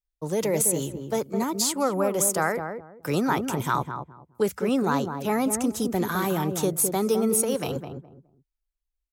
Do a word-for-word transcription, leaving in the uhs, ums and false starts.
literacy, but not sure where to start? Greenlight can help. With Greenlight, parents can keep an eye on kids' spending and saving.